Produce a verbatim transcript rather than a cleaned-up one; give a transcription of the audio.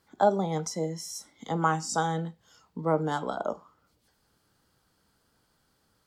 Atlantis, and my son, Romello.